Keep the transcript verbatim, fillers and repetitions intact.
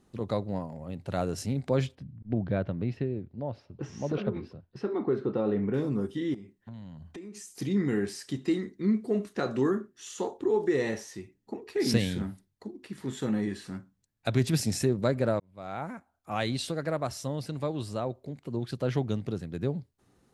trocar alguma uma entrada assim, pode bugar também. Você... Nossa, mó dor de Sabe, cabeça. sabe uma coisa que eu tava lembrando aqui? Hum, Tem streamers que tem um computador só pro O B S. Como que é isso? sim. Como que funciona isso? É porque, tipo assim, você vai gravar, aí só que a gravação você não vai usar o computador que você tá jogando, por exemplo, entendeu?